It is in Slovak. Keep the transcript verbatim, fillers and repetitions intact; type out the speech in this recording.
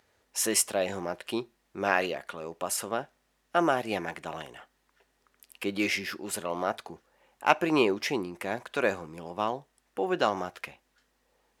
sestra jeho matky, Mária Kleopasova a Mária Magdaléna. Keď Ježiš uzrel matku a pri nej učeníka, ktorého miloval, povedal matke: